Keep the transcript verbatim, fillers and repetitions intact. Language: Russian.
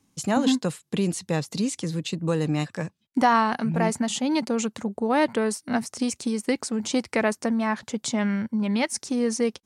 Объяснялось, mm-hmm. что, в принципе, австрийский звучит более мягко. Да, mm-hmm. произношение тоже другое. То есть австрийский язык звучит гораздо мягче, чем немецкий язык.